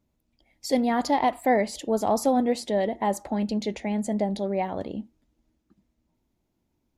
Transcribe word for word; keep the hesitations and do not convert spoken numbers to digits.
Sunyata at first was also understood as pointing to transcendental reality.